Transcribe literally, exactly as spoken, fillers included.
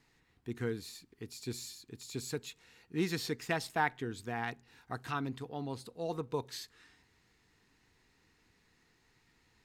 because it's just it's just such, these are success factors that are common to almost all the books